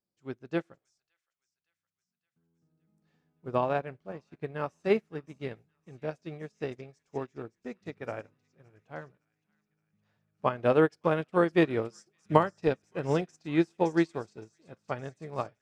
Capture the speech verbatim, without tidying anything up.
with the difference. With all that in place, you can now safely begin investing your savings towards your big-ticket items in retirement. Find other explanatory videos, smart tips, and links to useful resources at financing life